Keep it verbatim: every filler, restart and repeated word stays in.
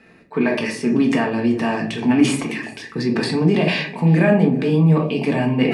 quella che è seguita alla vita giornalistica, se così possiamo dire, con grande impegno e grande